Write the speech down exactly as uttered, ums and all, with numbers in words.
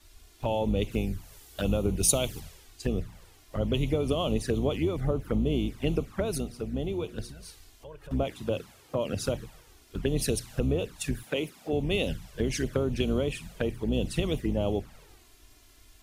Paul making another disciple, Timothy. All right, but he goes on. He says, what you have heard from me in the presence of many witnesses. I want to come back to that thought in a second. But then he says, commit to faithful men. There's your third generation, faithful men. Timothy now will